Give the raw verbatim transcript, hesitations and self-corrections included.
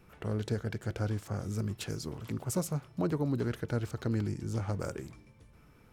tutawaletea katika taarifa za michezo. Lakini kwa sasa moja kwa moja katika taarifa kamili za habari.